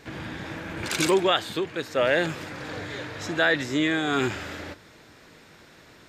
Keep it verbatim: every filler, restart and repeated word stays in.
Timbaguaçu, pessoal, é cidadezinha